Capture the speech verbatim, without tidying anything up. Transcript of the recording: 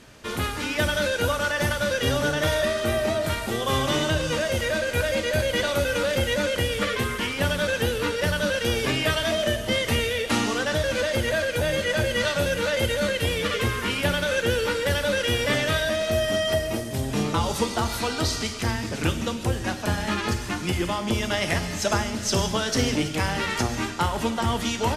Lustigkeit, rundum voller Freit. Nie war mir mein Herz so weit, so voll Seligkeit. Auf und auf, ich war